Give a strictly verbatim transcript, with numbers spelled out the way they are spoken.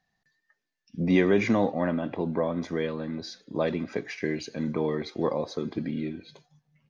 The original ornamental bronze railings, lighting fixtures and doors were also to be used.